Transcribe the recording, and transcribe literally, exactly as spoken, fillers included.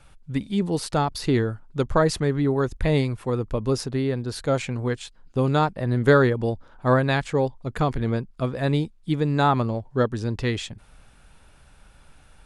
The evil stops here. The price may be worth paying for the publicity and discussion which, though not an invariable, are a natural accompaniment of any, even nominal, representation.